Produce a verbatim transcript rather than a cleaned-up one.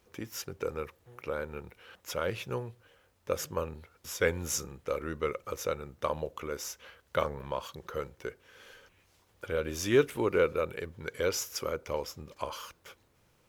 Notiz mit einer kleinen Zeichnung, dass man Sensen darüber als einen Damoklesgang machen könnte. Realisiert wurde er dann eben erst zweitausendacht.